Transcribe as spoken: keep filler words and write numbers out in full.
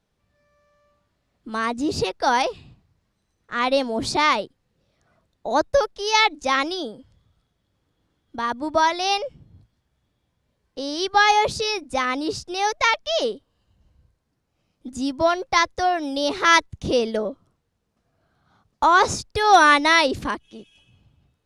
মাঝি সে কয়, আরে মশাই, অত কি আর জানি। বাবু বলেন, এই বয়সে জানিস নেও তাকে, জীবনটা তোর নেহাত খেলো, অষ্ট আনাই ফাঁকি।